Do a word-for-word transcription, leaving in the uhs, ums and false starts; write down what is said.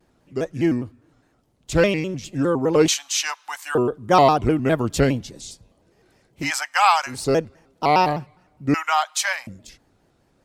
that you change your relationship with your God who never changes. He's a God who said, I do not change.